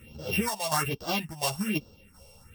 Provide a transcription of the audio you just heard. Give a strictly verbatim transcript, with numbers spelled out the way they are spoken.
suomalaiset ampumahyöt